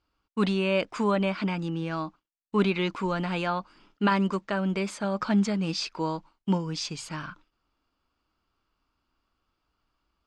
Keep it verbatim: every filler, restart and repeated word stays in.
우리의 구원의 하나님이여 우리를 구원하여 만국 가운데서 건져내시고 모으시사